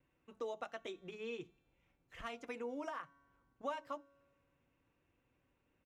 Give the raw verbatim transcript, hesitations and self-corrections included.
ตัวปกติดีใครจะไปรู้ล่ะว่าเขา